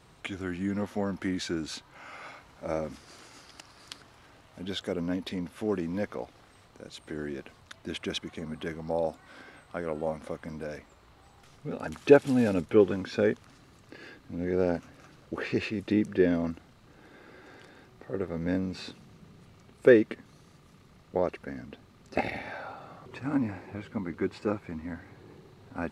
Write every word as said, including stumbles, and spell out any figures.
They're uniform pieces. Uh, I just got a nineteen forty nickel. That's period. This just became a dig 'em all. I got a long fucking day. Well, I'm definitely on a building site. And look at that. Way deep down. Part of a men's fake watch band. Damn. I'm telling you, there's going to be good stuff in here. I